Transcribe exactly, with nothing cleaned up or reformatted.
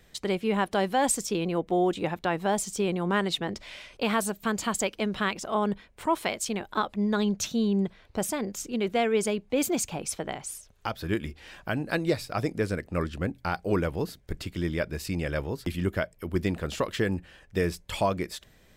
that if you have diversity in your board, you have diversity in your management, it has a fantastic impact on profits, you know, up nineteen percent. You know, there is a business case for this. Absolutely. And and yes, I think there's an acknowledgement at all levels, particularly at the senior levels. If you look at within construction, there's targets